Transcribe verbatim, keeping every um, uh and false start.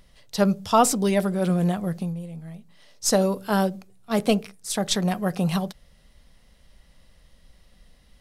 to possibly ever go to a networking meeting, right? So uh, I think structured networking helps.